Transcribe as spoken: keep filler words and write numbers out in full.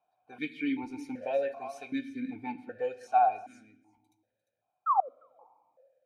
The victory was a symbolically significant event for both sides.